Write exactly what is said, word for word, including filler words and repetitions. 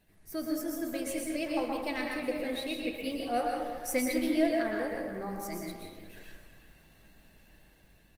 So this is the basic way how we can actually differentiate between a century year and a non-century year.